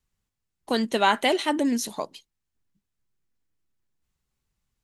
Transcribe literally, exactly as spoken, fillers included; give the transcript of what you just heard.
كنت بعتها لحد من صحابي.